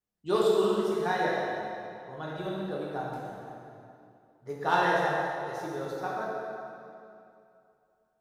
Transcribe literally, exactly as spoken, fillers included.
जो स्कूलों में सिखाया जाता है वो हमारे जीवन में कभी काम नहीं आता। धिक्कार है ऐसा ऐसी व्यवस्था पर।